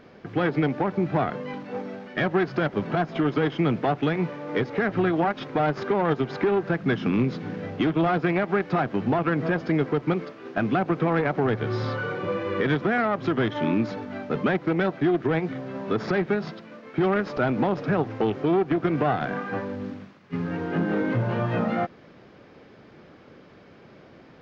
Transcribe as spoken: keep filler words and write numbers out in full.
plays an important part. Every step of pasteurization and bottling is carefully watched by scores of skilled technicians, utilizing every type of modern testing equipment and laboratory apparatus. It is their observations that make the milk you drink the safest, purest, and most healthful food you can buy.